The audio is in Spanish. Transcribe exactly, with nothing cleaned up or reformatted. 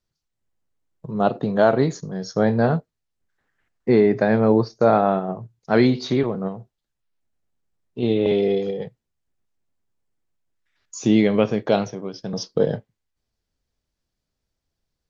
Martin Garrix, me suena. Eh, también me gusta Avicii, bueno. Eh, sí, que en paz descanse, pues se nos fue.